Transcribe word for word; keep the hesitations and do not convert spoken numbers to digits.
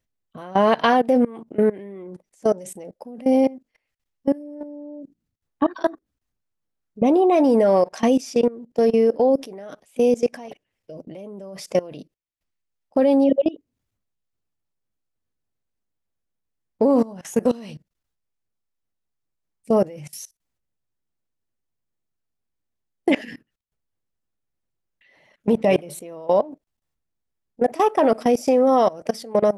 ああ、あ、でも、うんうん、そうですね。これ、うーん、あ、何々の改新という大きな政治改革と連動しており、これにより、おお、すごい。そうです。みたいですよ。まあ、大化の改新は私もなん